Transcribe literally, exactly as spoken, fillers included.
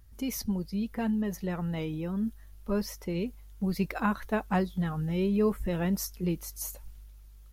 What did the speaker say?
Estis muzikan mezlernejon, poste Muzikarta Altlernejo Ferenc Liszt.